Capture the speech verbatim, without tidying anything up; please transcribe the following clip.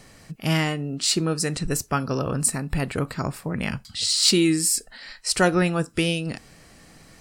and she moves into this bungalow in San Pedro, California. She's struggling with being